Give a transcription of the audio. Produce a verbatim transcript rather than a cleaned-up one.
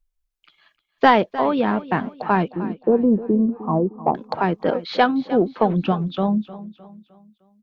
在欧亚板块与菲律宾海板块的相互碰撞中，